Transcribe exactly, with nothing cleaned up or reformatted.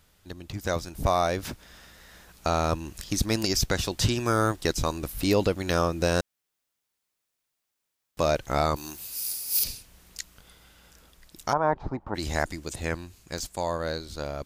him in two thousand five. Um, he's mainly a special teamer, gets on the field every now and then, but um, I'm actually pretty happy with him as far as uh,